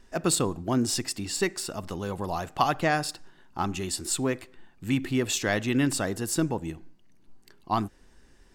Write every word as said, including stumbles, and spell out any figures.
Episode one sixty-six of the Layover Live podcast. I'm Jason Swick, V P of Strategy and Insights at SimpleView. On